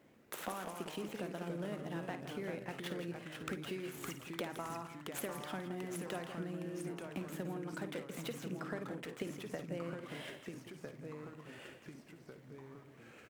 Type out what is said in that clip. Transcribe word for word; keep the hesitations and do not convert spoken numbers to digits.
five, six years ago that I learned that our bacteria actually produce GABA, serotonin, dopamine, and so on. Like I just, it's just incredible to think that they're